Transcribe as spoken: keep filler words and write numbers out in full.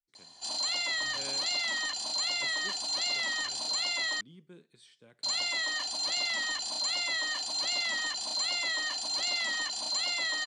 kennen. Äh, es ist das Liebe ist stärker.